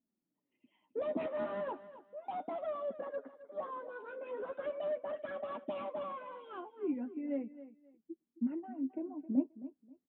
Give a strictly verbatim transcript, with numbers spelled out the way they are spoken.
Namago! ¡Namago! ¡Producción! ¡Hagan algo con Víctor Caratede! Y así de, mana, ¿en qué momento?